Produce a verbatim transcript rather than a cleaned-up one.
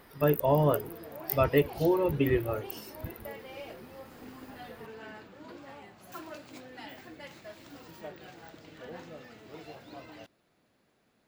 by all but a core of believers.